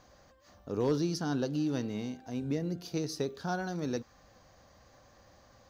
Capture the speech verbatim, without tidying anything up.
रोज़ी सां लॻी वञे ऐं ॿियनि खे सेखारण में लॻी